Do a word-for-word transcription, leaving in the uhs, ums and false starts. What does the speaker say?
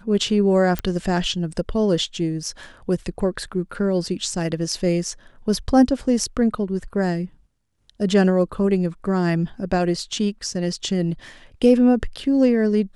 which he wore after the fashion of the Polish Jews, with the corkscrew curls each side of his face, was plentifully sprinkled with gray. A general coating of grime about his cheeks and his chin gave him a peculiarly